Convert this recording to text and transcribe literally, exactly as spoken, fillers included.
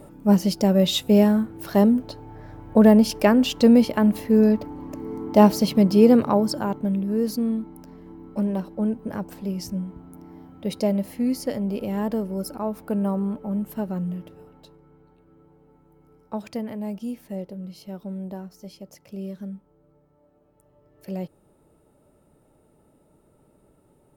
was sich dabei schwer, fremd oder nicht ganz stimmig anfühlt, darf sich mit jedem Ausatmen lösen und nach unten abfließen, durch deine Füße in die Erde, wo es aufgenommen und verwandelt wird. Auch dein Energiefeld um dich herum darf sich jetzt klären. Vielleicht